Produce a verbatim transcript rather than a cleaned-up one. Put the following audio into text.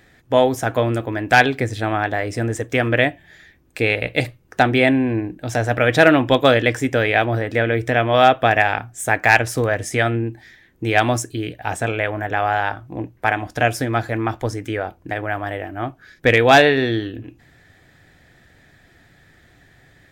Bow sacó un documental que se llama La edición de septiembre, que es también, o sea, se aprovecharon un poco del éxito, digamos, del Diablo Viste a la Moda para sacar su versión, digamos, y hacerle una lavada un, para mostrar su imagen más positiva, de alguna manera, ¿no? Pero igual...